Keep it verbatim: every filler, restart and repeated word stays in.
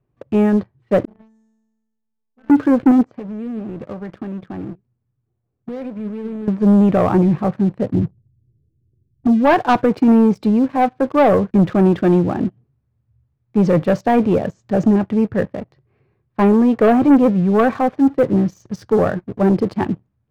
and fitness. What improvements have you made over twenty twenty? Where have you really moved the needle on your health and fitness? And what opportunities do you have for growth in twenty twenty-one? These are just ideas. Doesn't have to be perfect. Finally, go ahead and give your health and fitness a score, one to ten.